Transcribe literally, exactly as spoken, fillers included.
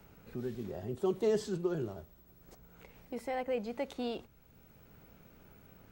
de guerra. Então tem esses dois lados. E o senhor acredita que